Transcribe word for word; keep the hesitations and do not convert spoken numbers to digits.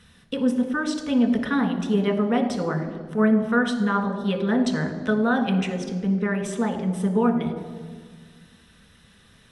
It was the first thing of the kind he had ever read to her, for in the first novel he had lent her, the love interest had been very slight and subordinate.